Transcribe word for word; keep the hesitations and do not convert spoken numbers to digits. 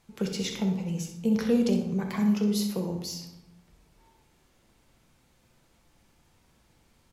British companies, including McAndrews Forbes.